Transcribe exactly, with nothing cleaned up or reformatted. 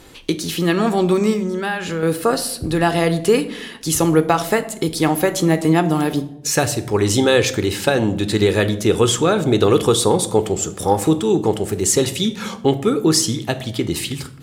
et qui finalement vont donner une image fausse de la réalité qui semble parfaite et qui est en fait inatteignable dans la vie. Ça, c'est pour les images que les fans de télé-réalité reçoivent, mais dans l'autre sens, quand on se prend en photo ou quand on fait des selfies, on peut aussi appliquer des filtres